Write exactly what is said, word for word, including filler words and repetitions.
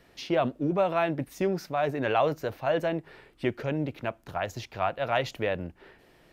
hier am Oberrhein bzw. in der Lausitz der Fall sein. Hier können die knapp dreißig Grad erreicht werden.